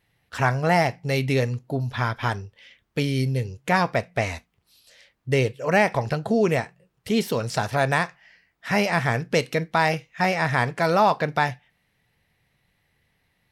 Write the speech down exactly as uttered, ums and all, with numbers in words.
ครั้งแรกในเดือนกุมภาพันธ์ปีหนึ่งเก้าแปดแปดเดทแรกของทั้งคู่เนี่ยที่สวนสาธารณะให้อาหารเป็ดกันไปให้อาหารกระรอกกันไป